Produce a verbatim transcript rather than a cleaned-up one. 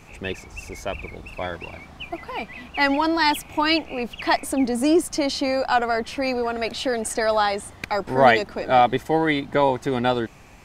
which makes it susceptible to fire blight. Okay, and one last point, we've cut some diseased tissue out of our tree. We want to make sure and sterilize our pruning right. equipment. Uh, before we go to another